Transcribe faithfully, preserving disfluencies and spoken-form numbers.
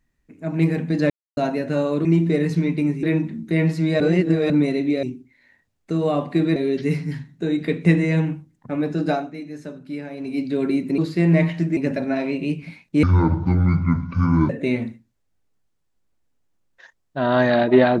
अपने घर पे जाके बता दिया था, और उन्हीं पेरेंट्स मीटिंग थी, पेरेंट्स भी आए हुए थे और मेरे भी आए, तो आपके भी आए हुए थे। तो इकट्ठे थे हम। हमें तो जानते ही थे सबकी, हाँ इनकी जोड़ी इतनी, उससे नेक्स्ट दिन खतरनाक है कि ये हरदम इकट्ठे रहते हैं। हाँ यार, याद